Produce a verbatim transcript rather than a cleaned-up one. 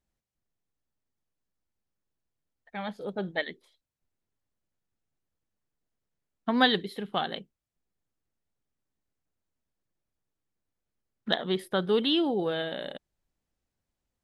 خمس قطط بلدي. هما اللي بيصرفوا عليا. لا، بيصطادوا لي و